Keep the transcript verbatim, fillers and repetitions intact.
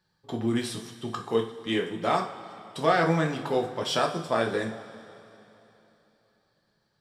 Коборисов, тук, който пие вода. Това е Румен Николов Пашата, това е Вен